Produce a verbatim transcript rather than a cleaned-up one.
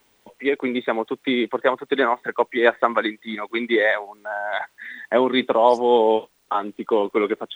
quindi siamo tutti, portiamo tutte le nostre coppie a San Valentino, quindi è un, è un ritrovo romantico quello che facciamo